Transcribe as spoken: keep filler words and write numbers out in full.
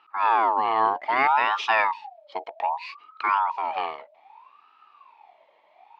Oh, well, okay, that's safe, said the boss, throwing with her hair.